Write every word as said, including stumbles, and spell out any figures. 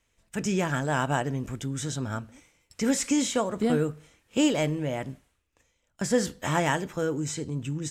Fordi jeg har aldrig arbejdet med en producer som ham. Det var skide sjovt at prøve. Ja. Helt anden verden. Og så har jeg aldrig prøvet at udsende en jule